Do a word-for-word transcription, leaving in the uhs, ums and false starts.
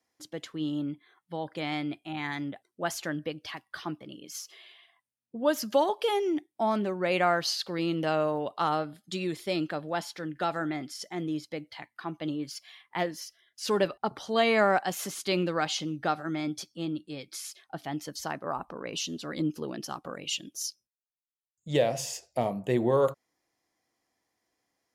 between Vulcan and Western big tech companies. Was Vulcan on the radar screen, though, of, do you think, of Western governments and these big tech companies as sort of a player assisting the Russian government in its offensive cyber operations or influence operations? Yes, um, they were.